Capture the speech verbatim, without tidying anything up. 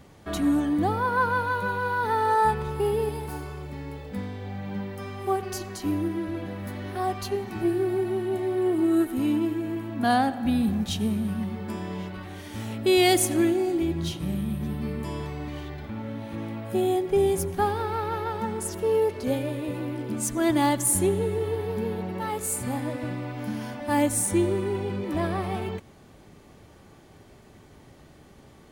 To love him, what to do, how to move him. I've been changed, yes, really changed in these past few days. When I've seen myself, I see like